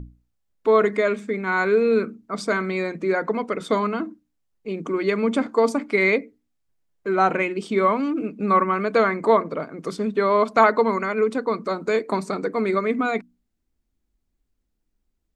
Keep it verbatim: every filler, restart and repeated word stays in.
porque al final, o sea, mi identidad como persona incluye muchas cosas que la religión normalmente va en contra. Entonces yo estaba como en una lucha constante, constante conmigo misma de